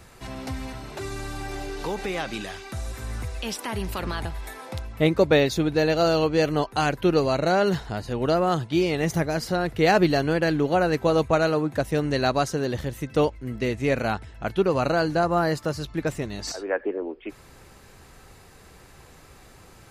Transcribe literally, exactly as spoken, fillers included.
COPE Ávila. Estar informado. En COPE, el subdelegado del Gobierno Arturo Barral aseguraba aquí en esta casa que Ávila no era el lugar adecuado para la ubicación de la base del Ejército de Tierra. Arturo Barral daba estas explicaciones. Ávila tiene muchísimo